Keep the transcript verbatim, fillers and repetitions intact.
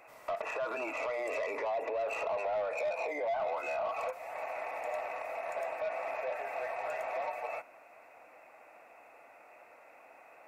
Uh, seventy-threes and God Bless America. I figure that one out. That is a great compliment.